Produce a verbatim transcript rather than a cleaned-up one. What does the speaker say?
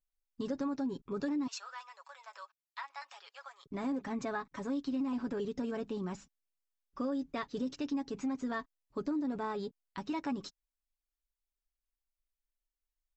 二度と元に戻らない障害が残るなど、暗淡たる予後に悩む患者は数えきれないほどいると言われています。こういった悲劇的な結末は、ほとんどの場合、明らかにき